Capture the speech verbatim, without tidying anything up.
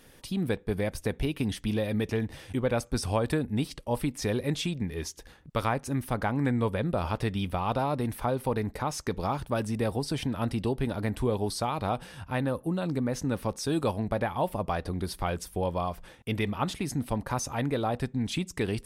Teamwettbewerbs der Peking-Spiele ermitteln, über das bis heute nicht offiziell entschieden ist. Bereits im vergangenen November hatte die WADA den Fall vor den K A S gebracht, weil sie der russischen Anti-Doping-Agentur RUSADA eine unangemessene Verzögerung bei der Aufarbeitung des Falls vorwarf. In dem anschließend vom K A S eingeleiteten Schiedsgerichts